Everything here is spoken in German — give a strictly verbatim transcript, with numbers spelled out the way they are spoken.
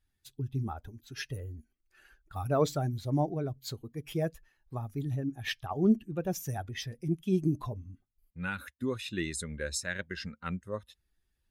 das Ultimatum zu stellen. Gerade aus seinem Sommerurlaub zurückgekehrt, war Wilhelm erstaunt über das serbische Entgegenkommen. Nach Durchlesung der serbischen Antwort